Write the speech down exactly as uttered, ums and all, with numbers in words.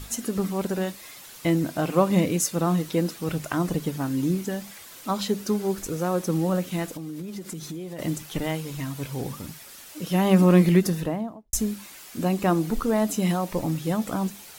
te bevorderen. En rogge is vooral gekend voor het aantrekken van liefde. Als je het toevoegt, zou het de mogelijkheid om liefde te geven en te krijgen gaan verhogen. Ga je voor een glutenvrije optie, dan kan boekweit je helpen om geld aan